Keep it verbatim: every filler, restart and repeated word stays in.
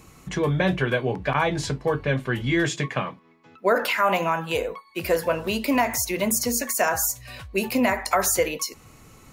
to a mentor that will guide and support them for years to come. We're counting on you, because when we connect students to success, we connect our city to